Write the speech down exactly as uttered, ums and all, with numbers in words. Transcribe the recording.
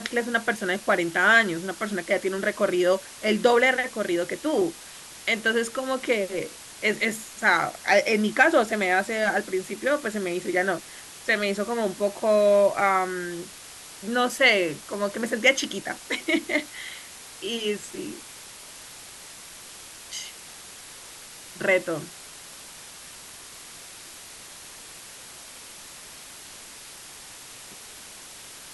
es una persona de cuarenta años, una persona que ya tiene un recorrido, el doble de recorrido que tú. Entonces como que es, es o sea, en mi caso se me hace, al principio pues se me hizo, ya no, se me hizo como un poco, um, no sé, como que me sentía chiquita. Y sí, reto.